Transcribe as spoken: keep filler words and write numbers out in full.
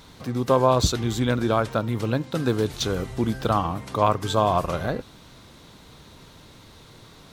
ਭਾਰਤੀ ਦੂਤਾਵਾਸ New Zealand ਦੀ ਰਾਜਧਾਨੀ Wellington ਦੇ ਵਿੱਚ ਪੂਰੀ ਤਰ੍ਹਾਂ ਕਾਰਗੁਜ਼ਾਰ ਹੈ।